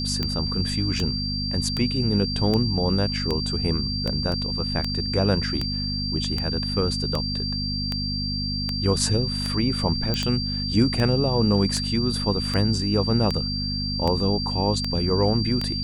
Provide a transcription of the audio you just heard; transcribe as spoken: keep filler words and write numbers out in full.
in some confusion, and speaking in a tone more natural to him than that of affected gallantry which he had at first adopted. Yourself free from passion, you can allow no excuse for the frenzy of another, although caused by your own beauty.